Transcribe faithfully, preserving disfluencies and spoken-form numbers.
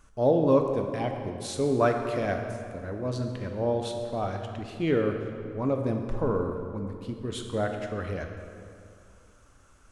All looked and acted so like cats that I wasn't at all surprised to hear one of them purr when the keeper scratched her head.